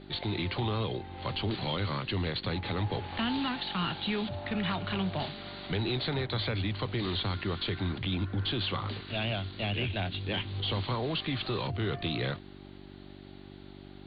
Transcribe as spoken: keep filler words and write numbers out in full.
Næsten hundrede år fra to høje radiomaster i Kalundborg. Danmarks Radio, København, Kalundborg. Men internet- og satellitforbindelser har gjort teknologien utidsvarende. Ja, ja, ja, det er klart. Ja. Så fra årsskiftet ophører D R